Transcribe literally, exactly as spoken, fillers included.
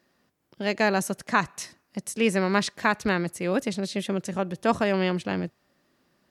רגע לעשות קאט. אצלי זה ממש קאט מהמציאות, יש אנשים שמצליחות בתוך היום היום שלהם